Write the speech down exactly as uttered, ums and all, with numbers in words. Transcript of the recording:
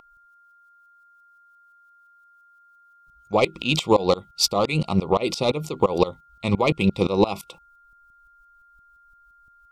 Wipe each roller, starting on the right side of the roller and wiping to the left.